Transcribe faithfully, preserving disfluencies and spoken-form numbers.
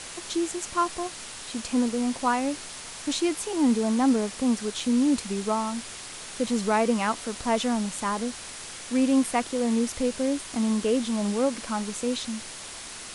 of Jesus, Papa?" she timidly inquired, for she had seen him do a number of things which she knew to be wrong, such as riding out for pleasure on the Sabbath, reading secular newspapers, and engaging in worldly conversation.